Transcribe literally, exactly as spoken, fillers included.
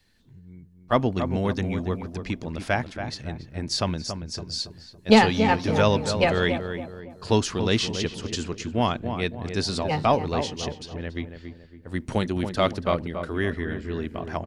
Probably, Probably more than more you than work you with work the people in the factories, factories and, and some instances. And yeah, so you yeah, develop yeah, some yeah, very, yeah. very close relationships, which is what you want. And yet, this is all yeah, about yeah. relationships. I mean, every every point that we've talked about in your career here is really about how